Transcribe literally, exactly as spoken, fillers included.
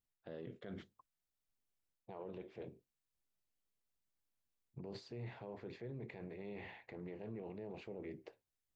ايوه كان. هقول لك فيلم. بصي، هو في الفيلم كان ايه، كان بيغني اغنيه مشهوره جدا.